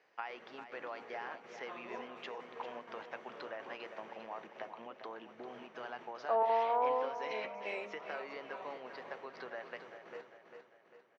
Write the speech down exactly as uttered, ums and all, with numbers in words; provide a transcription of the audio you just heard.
hiking, pero allá se vive mucho como toda esta cultura del reggaetón, como ahorita como todo el boom y toda la cosa. Oh, entonces okay. Se está viviendo como mucho esta cultura del reggaetón.